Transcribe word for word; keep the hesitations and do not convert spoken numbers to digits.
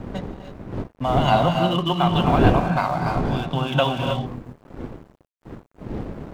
Mà hả lúc lúc lúc nào tôi nói là nó cũng bảo là hả tôi tôi đâu mà đâu.